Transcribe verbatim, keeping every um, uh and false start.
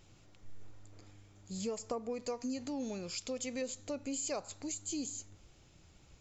я с тобой так не думаю что тебе сто пятьдесят спустись